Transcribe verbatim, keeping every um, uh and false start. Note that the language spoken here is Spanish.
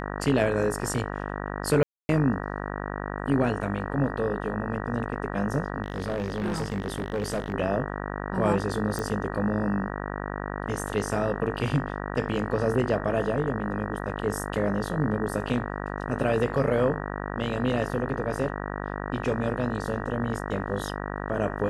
Sí, la verdad es que sí. Solo que em, igual también como todo, llega un momento en el que te cansas, entonces a veces uno se Ajá, siente súper saturado o a ajá. veces uno se siente como mm, estresado porque te piden cosas de ya para allá y a mí no me gusta que, es, que hagan eso, a mí me gusta que a través de correo me digan, mira, esto es lo que toca hacer y yo me organizo entre mis tiempos para poder